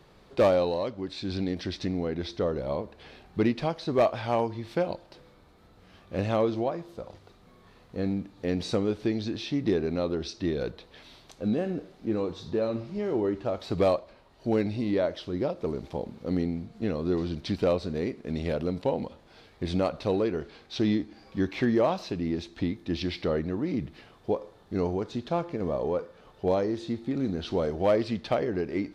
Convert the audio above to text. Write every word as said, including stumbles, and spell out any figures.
dialogue, which is an interesting way to start out, but he talks about how he felt and how his wife felt and and some of the things that she did and others did. And then, you know, it's down here where he talks about when he actually got the lymphoma. I mean, you know, there was in two thousand eight and he had lymphoma. It's not till later. So you, your curiosity is piqued as you're starting to read. What, you know, what's he talking about? What, why is he feeling this way? Why is he tired at eight